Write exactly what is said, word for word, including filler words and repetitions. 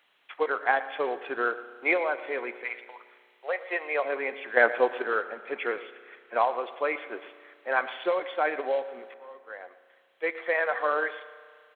Twitter at Total Tutor, Neil S. Haley Facebook, LinkedIn, Neil Haley Instagram, Total Tutor, and Pinterest, and all those places. And I'm so excited to welcome the program. Big fan of hers.